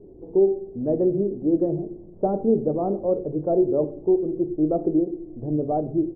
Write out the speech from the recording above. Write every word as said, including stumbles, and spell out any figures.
को मेडल भी दिए गए हैं। साथ ही जवान और अधिकारी डॉग्स को उनकी सेवा के लिए धन्यवाद भी